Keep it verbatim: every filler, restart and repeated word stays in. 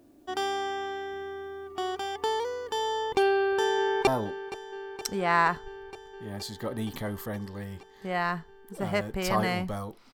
Oh. Yeah. Yeah, she's got an eco-friendly. Yeah, it's a uh, hippie, title isn't he? Belt.